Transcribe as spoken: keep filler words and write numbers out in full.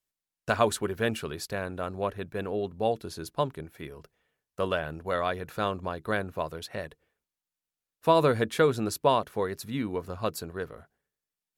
The house would eventually stand on what had been old Baltus's pumpkin field, the land where I had found my grandfather's head. Father had chosen the spot for its view of the Hudson River.